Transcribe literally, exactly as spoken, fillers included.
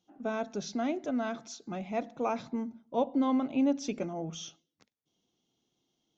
waard te sneintenachts mei hertklachten opnommen yn it sikehûs.